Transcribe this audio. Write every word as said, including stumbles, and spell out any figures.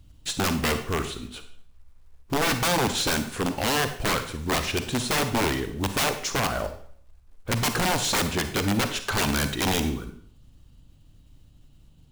number of persons, who are both sent from all parts of Russia to Siberia without trial, have become a subject of much comment in England.